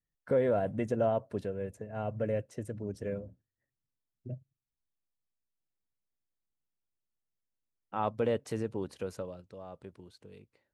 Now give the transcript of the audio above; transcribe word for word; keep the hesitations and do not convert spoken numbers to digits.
कोई बात नहीं, चलो आप पूछो मेरे से, आप बड़े अच्छे से पूछ रहे हो। आप बड़े अच्छे से पूछ रहे हो सवाल, तो आप ही पूछ लो एक।